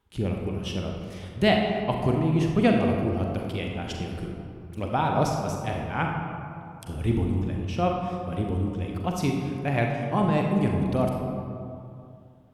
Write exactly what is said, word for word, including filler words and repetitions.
kialakulhassanak. De akkor mégis hogyan alakulhattak ki egymás nélkül? A válasz az er en á, a ribonuklein sav, a ribonukleik acid lehet, amely ugyanúgy tart